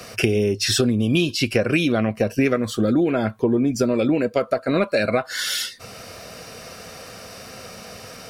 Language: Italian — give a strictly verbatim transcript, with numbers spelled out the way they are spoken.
che ci sono i nemici che arrivano, che arrivano sulla Luna, colonizzano la Luna e poi attaccano la Terra.